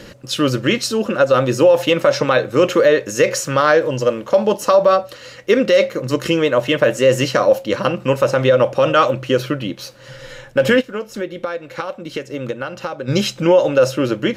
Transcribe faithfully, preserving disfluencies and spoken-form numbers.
Through the Breach suchen. Also haben wir so auf jeden Fall schon mal virtuell sechsmal unseren Combo-Zauber im Deck. Und so kriegen wir ihn auf jeden Fall sehr sicher auf die Hand. Notfalls haben wir ja noch Ponder und Pierce Through Deeps. Natürlich benutzen wir die beiden Karten, die ich jetzt eben genannt habe, nicht nur um das Through the Breach